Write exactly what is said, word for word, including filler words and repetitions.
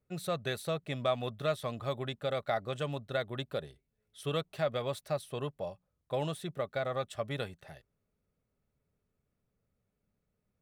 ଅଧିକାଂଶ ଦେଶ କିମ୍ବା ମୁଦ୍ରା ସଂଘଗୁଡ଼ିକର କାଗଜ ମୁଦ୍ରା ଗୁଡ଼ିକରେ ସୁରକ୍ଷା ବ୍ୟବସ୍ଥା ସ୍ୱରୂପ କୌଣସି ପ୍ରକାରର ଛବି ରହିଥାଏ ।